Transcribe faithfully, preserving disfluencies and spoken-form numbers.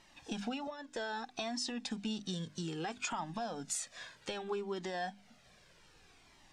If we want the answer to be in electron volts, then we would uh,